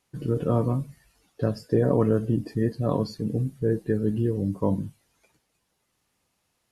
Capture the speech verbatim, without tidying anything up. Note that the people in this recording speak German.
wird aber, dass der oder die Täter aus dem Umfeld der Regierung kommen.